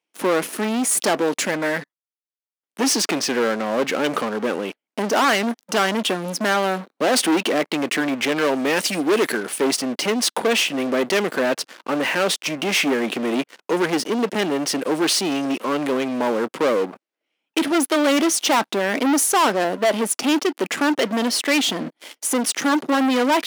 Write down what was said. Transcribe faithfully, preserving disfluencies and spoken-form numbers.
for a free stubble trimmer. This is Consider Our Knowledge. I'm Connor Bentley. And I'm Dinah Jones-Mallow. Last week, Acting Attorney General Matthew Whitaker faced intense questioning by Democrats on the House Judiciary Committee over his independence in overseeing the ongoing Mueller probe. It was the latest chapter in the saga that has tainted the Trump administration since Trump won the election